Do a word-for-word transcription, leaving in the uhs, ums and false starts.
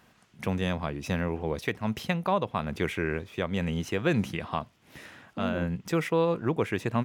中间的话，有些人如果血糖偏高的话呢，就是需要面临一些问题哈。嗯，就是说如果是血糖